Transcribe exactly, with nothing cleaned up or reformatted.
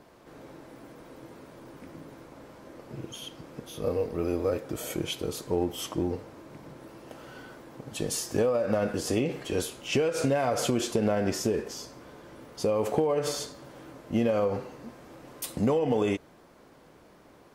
So I don't really like the fish that's old school. Just still at ninety. See, just just now switched to ninety-six. So of course, you know, normally